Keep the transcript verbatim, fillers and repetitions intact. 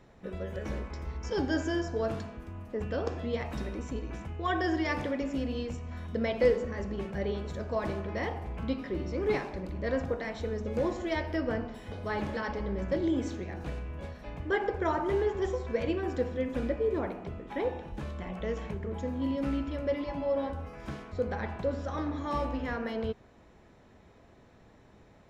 result. So this is what is the reactivity series. What is reactivity series? The metals has been arranged according to their decreasing reactivity. That is, potassium is the most reactive one, while platinum is the least reactive. But the problem is this is very much different from the periodic table, right? That is hydrogen, helium, lithium, beryllium, boron. So that to somehow we have many